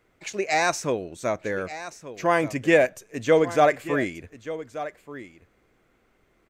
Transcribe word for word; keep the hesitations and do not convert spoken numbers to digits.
actually assholes out there assholes trying out to there. get Joe trying Exotic to freed. Joe Exotic freed.